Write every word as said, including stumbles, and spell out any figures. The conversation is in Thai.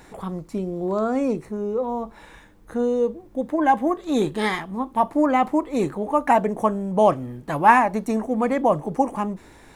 ความจริงเว้ยคือโอ้คือกูพูดแล้วพูดอีกอ่ะพอพูดแล้วพูดอีกกูก็กลายเป็นคนบ่นแต่ว่าจริงๆกูไม่ได้บ่นกูพูดความ